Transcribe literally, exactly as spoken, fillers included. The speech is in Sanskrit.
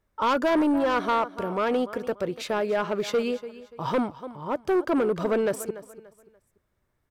आगामिन्याः प्रमाणीकृतपरीक्षायाः विषये अहम् आतङ्कम् अनुभवन् अस्मि।